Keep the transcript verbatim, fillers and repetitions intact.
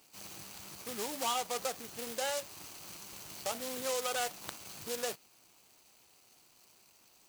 sulh muhafaza fikrinde samimi olarak birleştirmek